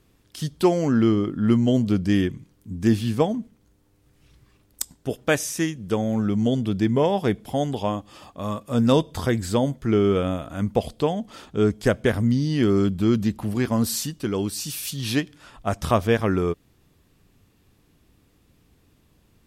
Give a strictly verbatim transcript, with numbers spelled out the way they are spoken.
quittons le, le monde des, des vivants pour passer dans le monde des morts et prendre un, un, un autre exemple euh, important euh, qui a permis euh, de découvrir un site là aussi figé à travers le